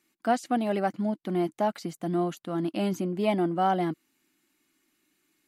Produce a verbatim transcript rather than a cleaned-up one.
Kasvoni olivat muuttuneet taksista noustuani ensin vienon vaalean